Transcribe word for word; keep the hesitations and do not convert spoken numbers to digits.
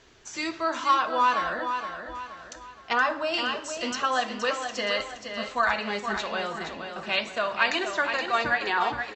super hot super water, hot water, and I wait, and I wait until I've whisked it before adding my essential oils in. Okay, so I'm going to start that going right now.